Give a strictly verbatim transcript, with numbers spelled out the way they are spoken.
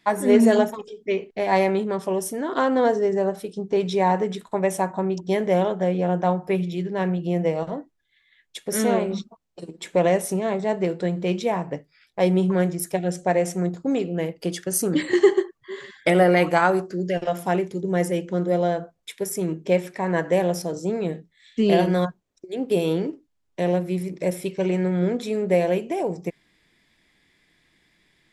Às vezes ela Hum, fica. ente- é, Aí a minha irmã falou assim: não, ah, não, às vezes ela fica entediada de conversar com a amiguinha dela, daí ela dá um perdido na amiguinha dela. Tipo assim, ai, já hum, deu. Tipo, ela é assim, ah, já deu, tô entediada. Aí minha irmã disse que elas parecem muito comigo, né? Porque, tipo assim, ela é legal e tudo, ela fala e tudo, mas aí quando ela, tipo assim, quer ficar na dela sozinha, ela sim. não assiste ninguém, ela vive, é, fica ali no mundinho dela e deu.